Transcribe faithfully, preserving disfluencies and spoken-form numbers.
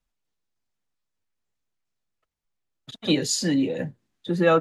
也是耶，就是要